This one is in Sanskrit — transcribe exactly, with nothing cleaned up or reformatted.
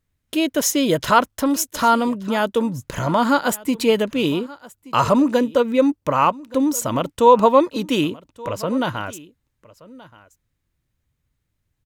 के तस्य यथार्थं स्थानं ज्ञातुं भ्रमः अस्ति चेदपि अहं गन्तव्यं प्राप्तुं समर्थोऽभवम् इति प्रसन्नः अस्मि।